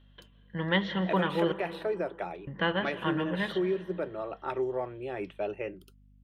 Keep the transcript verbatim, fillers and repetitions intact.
Només són conegudes pintades en obres ddibynnol ar wroniaid fel hyn.